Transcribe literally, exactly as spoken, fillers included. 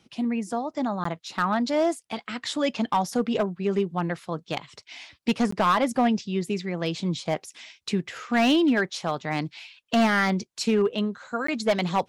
can result in a lot of challenges, it actually can also be a really wonderful gift, because God is going to use these relationships to train your children and to encourage them and help